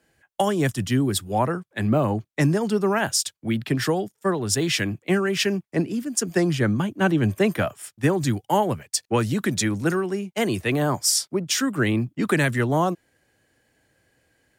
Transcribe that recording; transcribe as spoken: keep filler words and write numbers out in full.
All you have to do is water and mow, and they'll do the rest. Weed control, fertilization, aeration, and even some things you might not even think of. They'll do all of it, while you can do literally anything else. With TruGreen, you can have your lawn...